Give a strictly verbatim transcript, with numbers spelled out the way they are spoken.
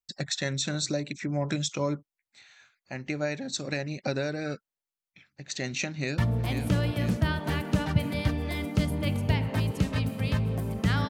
extensions, like if you want to install antivirus or any other uh, extension here. And so you felt like dropping in and just expect me to be free. And now